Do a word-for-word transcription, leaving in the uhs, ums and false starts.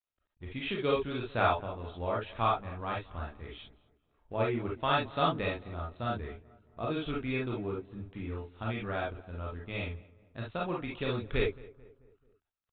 If you should go through the South on those large cotton and rice plantations, while you would find some dancing on Sunday, others would be in the woods and fields hunting rabbits and other game, and some would be killing pigs.